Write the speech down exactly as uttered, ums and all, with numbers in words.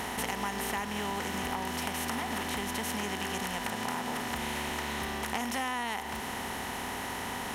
and First Samuel in the Old Testament, which is just near the beginning of the Bible. And uh,